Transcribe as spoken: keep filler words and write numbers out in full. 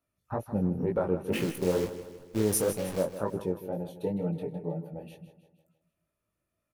Huffman rebutted Fisher's theory, reasserting that Prokofiev furnished genuine technical information.